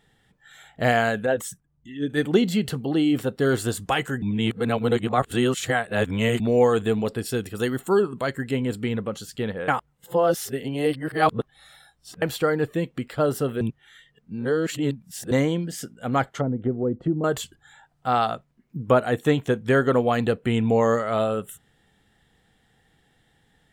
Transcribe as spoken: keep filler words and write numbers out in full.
And that's it leads you to believe that there's this biker gang more than what they said, because they refer to the biker gang as being a bunch of skinheads. I'm starting to think because of the names, I'm not trying to give away too much, uh, but I think that they're going to wind up being more of